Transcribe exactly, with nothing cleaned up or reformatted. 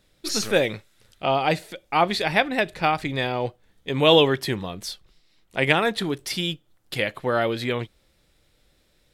Here's the so. thing. Uh, I f- obviously I haven't had coffee now in well over two months. I got into a tea kick where I was, you know,